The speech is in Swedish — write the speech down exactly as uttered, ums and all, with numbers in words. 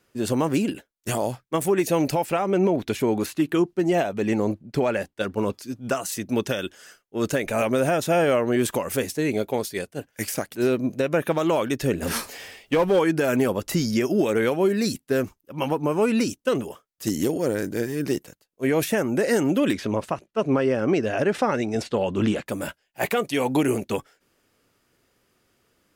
som man vill. Ja. Man får liksom ta fram en motorsåg och sticka upp en jävel i någon toalett där på något dassigt motell och tänka, ja men det här, så här gör de ju Scarface, det är inga konstigheter. Exakt. Det, det verkar vara lagligt tydligen. Jag var ju där när jag var tio år och jag var ju lite, man var, man var ju liten då. Tio år, det är ju litet. Och jag kände ändå liksom, man fattat Miami, det här är fan ingen stad att leka med. Här kan inte jag gå runt och